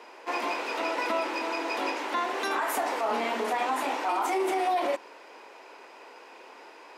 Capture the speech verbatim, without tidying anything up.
暑さとかはねございませんか？全然ないです。